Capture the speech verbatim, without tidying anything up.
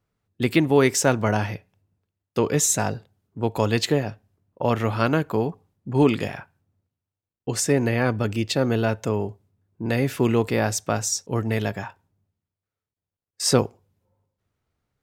लेकिन वो एक साल बड़ा है, तो इस साल वो कॉलेज गया और रूहाना को भूल गया। उसे नया बगीचा मिला तो नए फूलों के आसपास उड़ने लगा। सो